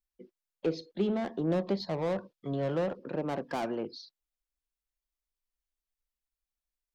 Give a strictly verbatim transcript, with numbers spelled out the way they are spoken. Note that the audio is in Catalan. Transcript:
és prima i no té sabor ni olor remarcables.